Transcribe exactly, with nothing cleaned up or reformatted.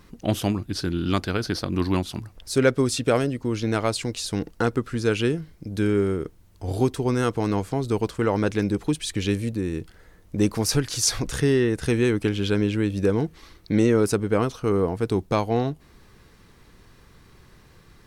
ensemble. Et c'est l'intérêt, c'est ça, de jouer ensemble. Cela peut aussi permettre du coup aux générations qui sont un peu plus âgées de retourner un peu en enfance, de retrouver leur Madeleine de Proust, puisque j'ai vu des, des consoles qui sont très, très vieilles, auxquelles j'ai jamais joué évidemment. Mais euh, ça peut permettre euh, en fait aux parents